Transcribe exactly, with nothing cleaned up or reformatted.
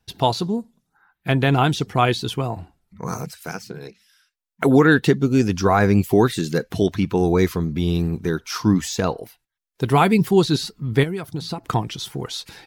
is possible. And then I'm surprised as well. Wow, that's fascinating. What are typically the driving forces that pull people away from being their true self? The driving force is very often a subconscious force.